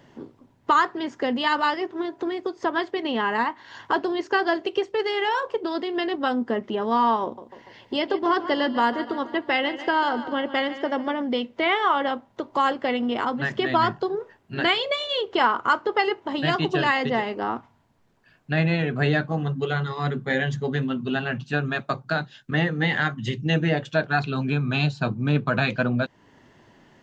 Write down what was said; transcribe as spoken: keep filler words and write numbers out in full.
बात मिस कर दिया, अब आगे तुम्हें तुम्हें कुछ समझ में नहीं आ रहा है और तुम इसका गलती किस पे दे रहे हो कि दो दिन मैंने बंक कर दिया। वाह, ये तो बहुत गलत बात है। तुम अपने पेरेंट्स का तुम्हारे पेरेंट्स का नंबर हम देखते हैं और अब तो कॉल करेंगे। अब नहीं इसके नहीं नहीं बाद तुम नहीं नहीं नहीं क्या, अब तो पहले नहीं भैया को टीचर बुलाया टीचर जाएगा। नहीं नहीं, भैया को मत बुलाना और पेरेंट्स को भी मत बुलाना टीचर। मैं पक्का, मैं मैं आप जितने भी एक्स्ट्रा क्लास लोगे मैं सब में पढ़ाई करूंगा।